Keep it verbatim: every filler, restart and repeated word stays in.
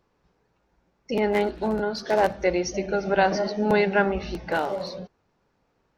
Tienen unos característicos brazos muy ramificados.